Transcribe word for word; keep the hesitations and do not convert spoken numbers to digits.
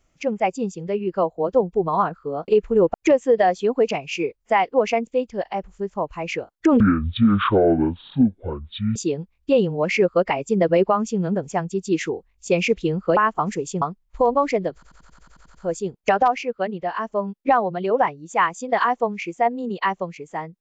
正在进行的预购活动不谋而合。A P 六八 这次的巡回展示在洛杉矶 Fit Expo 拍摄，重点介绍了四款机型、电影模式和改进的微光性能等相机技术、显示屏和八防水性能、脱 motion 等特性。找到适合你的 iPhone， 让我们浏览一下新的 iPhone 十三 mini、iPhone 十三。